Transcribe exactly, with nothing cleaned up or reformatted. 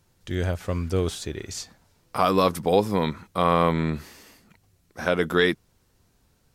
do you have from those cities? I loved both of them. Um, had a great